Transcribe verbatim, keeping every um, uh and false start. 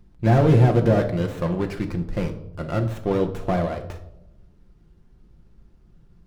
Now we have a darkness on which we can paint an unspoiled twilight.